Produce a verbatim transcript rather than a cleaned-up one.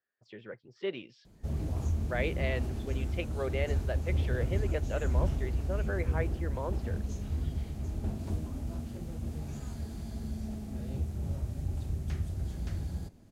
monsters wrecking cities, right? And when you take Rodan into that picture, him against other monsters, he's not a very high tier monster.